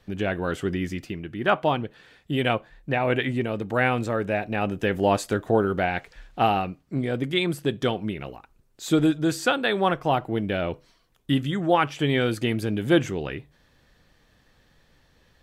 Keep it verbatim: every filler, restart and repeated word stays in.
The Jaguars were the easy team to beat up on. You know, now, it, you know, the Browns are that now that they've lost their quarterback. Um, you know, the games that don't mean a lot. So the, the Sunday one o'clock window, if you watched any of those games individually,